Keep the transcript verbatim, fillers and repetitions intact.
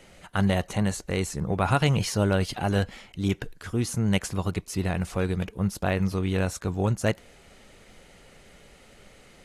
an der Tennis Base in Oberhaching. Ich soll euch alle lieb grüßen. Nächste Woche gibt's wieder eine Folge mit uns beiden, so wie ihr das gewohnt seid.